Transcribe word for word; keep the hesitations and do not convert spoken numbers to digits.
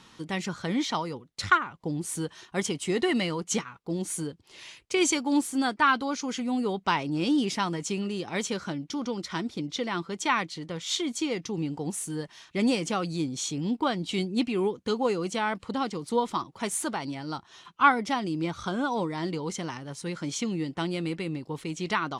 但是很少有差公司，而且绝对没有假公司。这些公司呢，大多数是拥有百年以上的经历，而且很注重产品质量和价值的世界著名公司，人家也叫隐形冠军。你比如德国有一家葡萄酒作坊，快四百年了，二战里面很偶然留下来的，所以很幸运当年没被美国飞机炸到。